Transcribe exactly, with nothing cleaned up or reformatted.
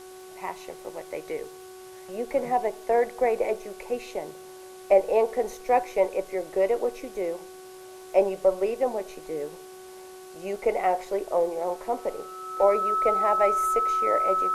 passion for what they do. You can have a third grade education, and in construction, if you're good at what you do and you believe in what you do, you can actually own your own company. Or you can have a six-year education